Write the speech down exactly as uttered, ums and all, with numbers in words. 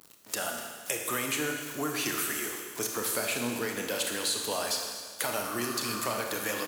Done. At Grainger, we're here for you with professional-grade industrial supplies. Count on real-time product availability.